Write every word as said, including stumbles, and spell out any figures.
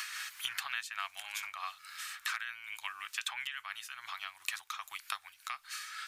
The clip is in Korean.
인터넷이나 뭔가 다른 걸로 이제 전기를 많이 쓰는 방향으로 계속 가고 있다 보니까